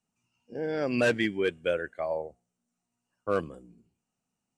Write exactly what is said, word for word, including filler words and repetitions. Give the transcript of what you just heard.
Uh, maybe we'd better call Herman.